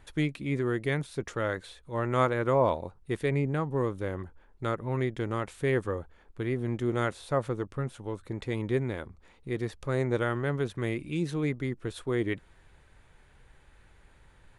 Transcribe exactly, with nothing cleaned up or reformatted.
speak either against the tracts or not at all, if any number of them not only do not favor, but even do not suffer the principles contained in them, it is plain that our members may easily be persuaded